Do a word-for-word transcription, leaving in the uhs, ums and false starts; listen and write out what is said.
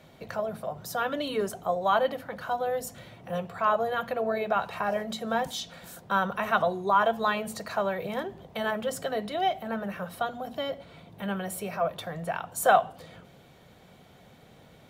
colorful. So I'm going to use a lot of different colors, and I'm probably not going to worry about pattern too much. Um, I have a lot of lines to color in, and I'm just going to do it, and I'm going to have fun with it, and I'm going to see how it turns out. So